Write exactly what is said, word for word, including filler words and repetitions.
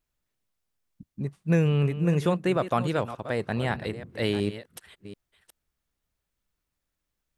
นิดนึงนิดนึงช่วงที่แบบตอนที่แบบเขาไปตอนเนี้ยไอไอ